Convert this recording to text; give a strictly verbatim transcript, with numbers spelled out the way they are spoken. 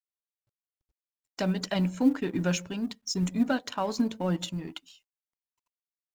Damit ein Funke überspringt, sind über tausend Volt nötig.